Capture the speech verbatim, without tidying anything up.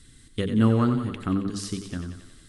Yet no one had come to seek him.